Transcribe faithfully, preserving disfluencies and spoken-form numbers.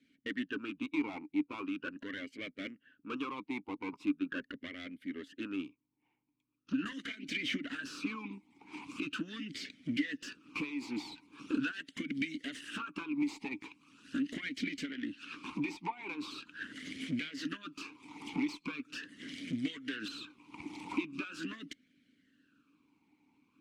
Epidemi di Iran, Italia, dan Korea Selatan menyoroti potensi tingkat keparahan virus ini. No country should assume it won't get cases. That could be a fatal mistake. And quite literally, this virus does not respect borders. It does not